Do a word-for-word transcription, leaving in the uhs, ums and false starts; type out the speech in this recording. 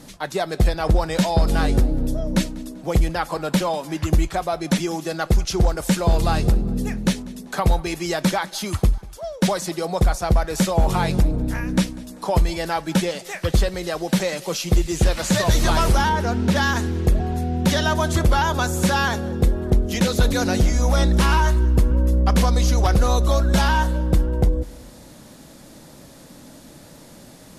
I dear me pen, I want it all night. When you knock on the door, me the Mika baby build and I put you on the floor like, come on baby, I got you. Boys said your mokas about this all high. Call me and I'll be there. The chairman I will pay, cause she did deserve a stop. Baby, you're my ride or die. Girl, I want you by my side. You know, so girl, now you and I, I promise you I no go lie.